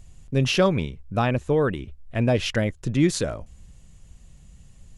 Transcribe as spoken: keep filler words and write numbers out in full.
Then show me thine authority and thy strength to do so.